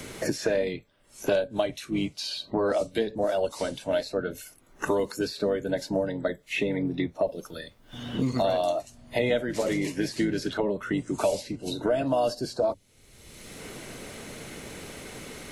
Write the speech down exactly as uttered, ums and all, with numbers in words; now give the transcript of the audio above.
to say that my tweets were a bit more eloquent when I sort of broke this story the next morning by shaming the dude publicly. Mm-hmm. uh, hey, everybody, this dude is a total creep who calls people's grandmas to stalk